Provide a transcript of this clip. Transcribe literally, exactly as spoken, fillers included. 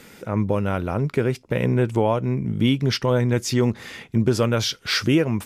am Bonner Landgericht beendet worden, wegen Steuerhinterziehung in besonders schwerem